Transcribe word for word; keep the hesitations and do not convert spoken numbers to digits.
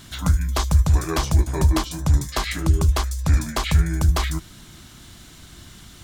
freeze, perhaps with others and learn to share. Daily change your